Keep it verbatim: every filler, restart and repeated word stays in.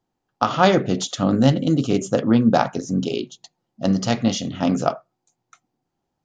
A higher pitched tone then indicates that ringback is engaged, and the technician hangs up.